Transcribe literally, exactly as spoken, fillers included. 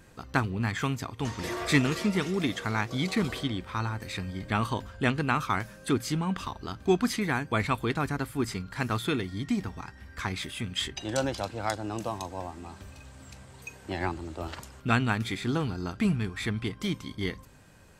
了，但无奈双脚动不了，只能听见屋里传来一阵噼里啪啦的声音，然后两个男孩就急忙跑了。果不其然，晚上回到家的父亲看到碎了一地的碗，开始训斥：你说那小屁孩他能端好锅碗吗？你也让他们端。暖暖只是愣了愣，并没有申辩，弟弟也